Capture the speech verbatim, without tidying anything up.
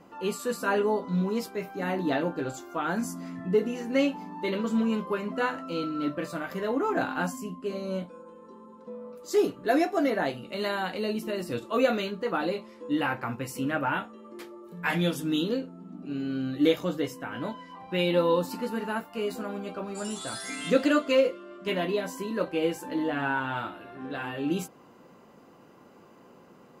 Eso es algo muy especial y algo que los fans de Disney tenemos muy en cuenta en el personaje de Aurora. Así que... sí, la voy a poner ahí, en la, en la lista de deseos. Obviamente, ¿vale? La campesina va años mil mmm, lejos de esta, ¿no? Pero sí que es verdad que es una muñeca muy bonita. Yo creo que quedaría así lo que es la, la lista.